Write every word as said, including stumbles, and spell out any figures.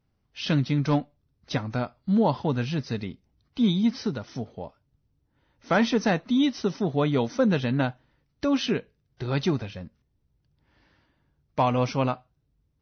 圣经中讲的末后的日子里第一次的复活。凡是在第一次复活有份的人呢，都是得救的人。保罗说了，